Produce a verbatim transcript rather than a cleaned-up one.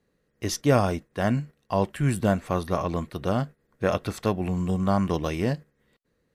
Eski ayetten altı yüzden fazla alıntıda ve atıfta bulunduğundan dolayı